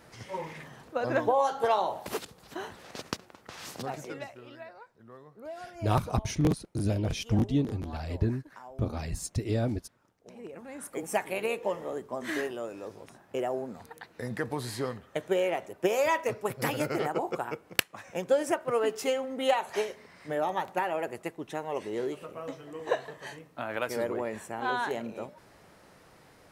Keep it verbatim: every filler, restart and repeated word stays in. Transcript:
Otro. Nach Abschluss seiner Studien in Leiden bereiste er mit Exageré con lo de conté lo de los dos. Era uno. ¿En qué posición? Espérate, espérate, pues cállate la boca. Entonces aproveché un viaje. Me va a matar ahora que esté escuchando lo que yo dije. Ah, gracias. Qué vergüenza, güey. Lo siento.